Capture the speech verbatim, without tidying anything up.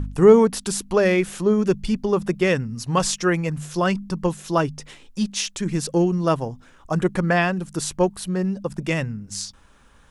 Through its display flew the people of the Gens, mustering in flight above flight, each to his own level, under command of the spokesman of the Gens.